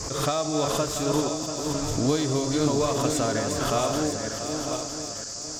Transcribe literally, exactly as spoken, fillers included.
خابوا وخسروا ويهوجون وخسارين خابوا